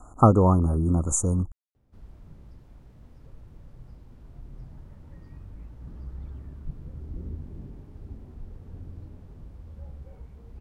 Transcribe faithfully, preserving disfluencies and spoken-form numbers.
How do I know you never sing?